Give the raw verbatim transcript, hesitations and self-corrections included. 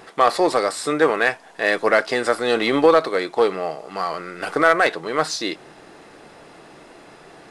まあ、捜査が進んでもね、えー、これは検察による陰謀だとかいう声も、まあ、なくならないと思いますし、